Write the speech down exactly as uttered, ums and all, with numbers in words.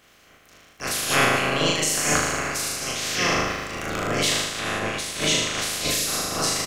That's why we need a sacrifice to make sure the coloration of our registration process is positive.